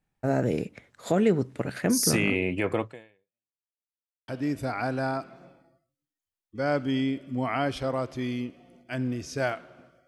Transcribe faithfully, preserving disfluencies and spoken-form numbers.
de Hollywood, por ejemplo, ¿no? Sí, yo creo que حديث على باب معاشرة النساء